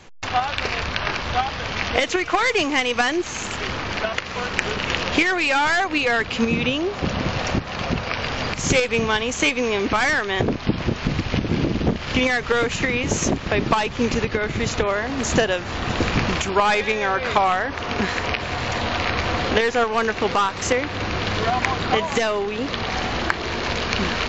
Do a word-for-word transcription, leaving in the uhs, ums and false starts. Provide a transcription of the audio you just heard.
It's recording, honey buns. Here we are. We are commuting, saving money, saving the environment, getting our groceries by biking to the grocery store instead of driving our car. There's our wonderful boxer. It's Zoe.